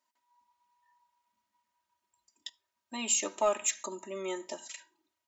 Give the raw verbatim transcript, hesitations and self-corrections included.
а еще парочку комплиментов.